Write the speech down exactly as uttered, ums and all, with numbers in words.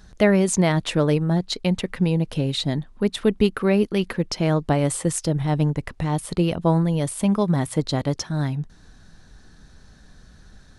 There is naturally much intercommunication, which would be greatly curtailed by a system having the capacity of only a single message at a time.